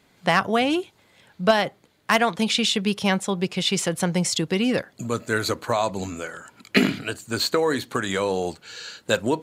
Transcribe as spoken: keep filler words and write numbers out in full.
that way, but I don't think she should be canceled because she said something stupid either. But there's a problem there. It's, the story's pretty old that Whoopi